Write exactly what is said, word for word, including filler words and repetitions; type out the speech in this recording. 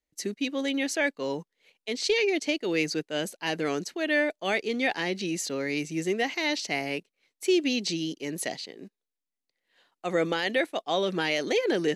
two people in your circle, and share your takeaways with us either on Twitter or in your I G stories using the hashtag T B G in session. A reminder for all of my Atlanta